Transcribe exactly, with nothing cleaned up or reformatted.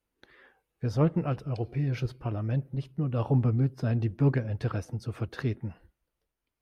Wir sollten als Europäisches Parlament nicht nur darum bemüht sein, die Bürgerinteressen zu vertreten.